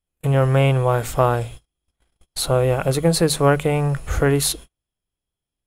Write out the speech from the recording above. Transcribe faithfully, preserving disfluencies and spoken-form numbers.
in your main Wi-Fi. So yeah, as you can see, it's working pretty